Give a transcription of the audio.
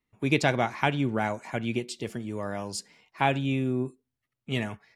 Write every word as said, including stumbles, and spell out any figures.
We could talk about how do you route, how do you get to different U R Ls? How do you, you know,